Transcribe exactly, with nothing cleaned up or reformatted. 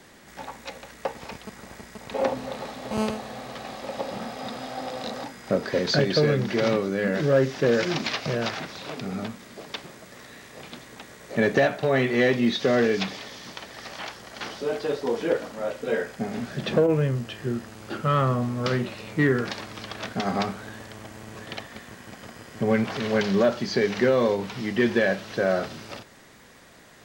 Okay, so I you said go there. Right there, yeah. Uh-huh. And at that point, Ed, you started... So that test low zero right there. Uh-huh. I told him to come right here. Uh-huh. And when, when Lefty said go, you did that... Uh,